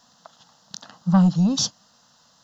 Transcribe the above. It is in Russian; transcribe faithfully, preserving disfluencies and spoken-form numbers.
во весь